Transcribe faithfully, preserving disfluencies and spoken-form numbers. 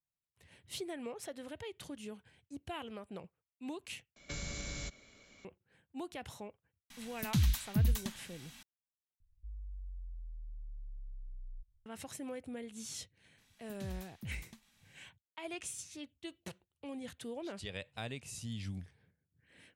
Finalement, ça devrait pas être trop dur. Il parle maintenant. Moque. Moque apprend. Voilà, ça va devenir fun. Ça va forcément être mal dit. Euh... Alexis, de... on y retourne. Je dirais Alexis joue.